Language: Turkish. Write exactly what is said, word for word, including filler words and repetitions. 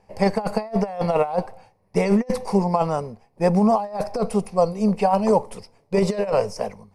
P K K'ya dayanarak devlet kurmanın ve bunu ayakta tutmanın imkanı yoktur. Beceremezler bunu.